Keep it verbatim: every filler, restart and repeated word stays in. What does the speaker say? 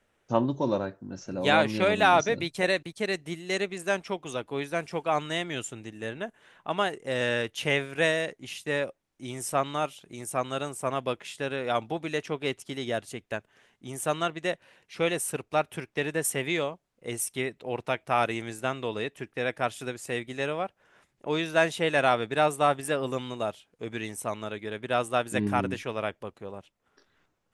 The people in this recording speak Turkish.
Sandık olarak mesela onu Ya şöyle anlayamadım abi, mesela. bir kere bir kere dilleri bizden çok uzak. O yüzden çok anlayamıyorsun dillerini. Ama e, çevre işte insanlar insanların sana bakışları, yani bu bile çok etkili gerçekten. İnsanlar bir de şöyle, Sırplar Türkleri de seviyor. Eski ortak tarihimizden dolayı Türklere karşı da bir sevgileri var. O yüzden şeyler abi, biraz daha bize ılımlılar öbür insanlara göre. Biraz daha bize Hmm. kardeş olarak bakıyorlar.